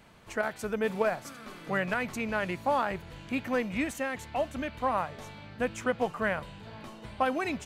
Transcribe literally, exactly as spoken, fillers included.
Tracks of the Midwest, where in nineteen ninety-five, he claimed U S A C's ultimate prize, the Triple Crown. By winning